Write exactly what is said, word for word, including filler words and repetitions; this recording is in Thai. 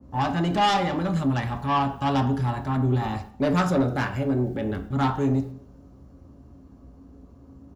อ๋อตอนนี้ก็ยังไม่ต้องทำอะไรครับก็ต้อนรับลูกค้าแล้วก็ดูแลในภาคส่วนต่างๆให้มันเป็นราบรื่นนิด